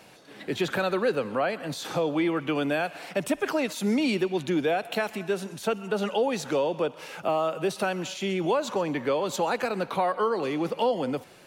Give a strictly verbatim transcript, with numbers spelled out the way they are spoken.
It's just kind of the rhythm, right? And so we were doing that. And typically it's me that will do that. Kathy doesn't doesn't always go, but uh, this time she was going to go. And so I got in the car early with Owen. The